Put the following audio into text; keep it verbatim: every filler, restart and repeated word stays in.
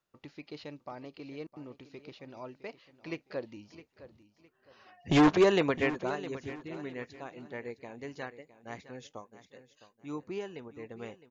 Notification पाने के लिए नोटिफिकेशन ऑल पे क्लिक कर दीजिए। यूपीएल लिमिटेड का ये पंद्रह मिनट्स का इंटरडे कैंडल चार्ट है national stock exchange. UPL limited में